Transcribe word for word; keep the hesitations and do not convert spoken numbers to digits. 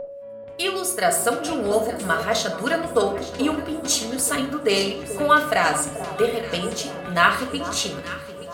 Ilustração de um ovo com uma rachadura no topo e um pintinho saindo dele, com a frase, de repente, na repentina.